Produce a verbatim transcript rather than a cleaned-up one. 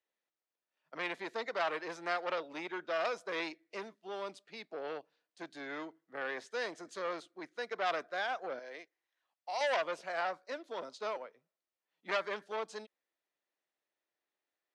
I mean, if you think about it, isn't that what a leader does? They influence people to do various things. And so as we think about it that way, all of us have influence, don't we? You have influence in